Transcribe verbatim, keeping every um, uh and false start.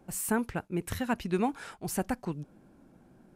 simple, mais très rapidement, on s'attaque au